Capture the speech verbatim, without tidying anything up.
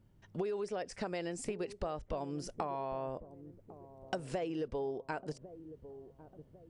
We always like to come in and see which bath bombs are available at the